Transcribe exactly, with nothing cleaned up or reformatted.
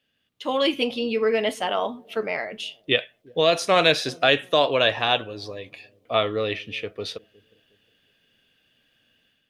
totally thinking you were going to settle for marriage. Yeah. Well, that's not necessarily, I thought what I had was like a relationship with someone.